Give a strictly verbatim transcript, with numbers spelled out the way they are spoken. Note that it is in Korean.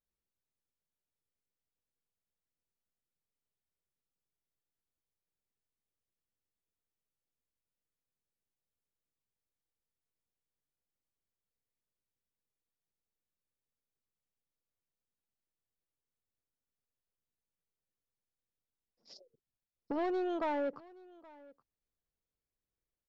부모님과의